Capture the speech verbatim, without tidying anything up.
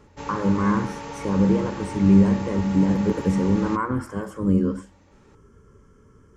Además, se abría la posibilidad de alquilar vehículos de segunda mano a Estados Unidos.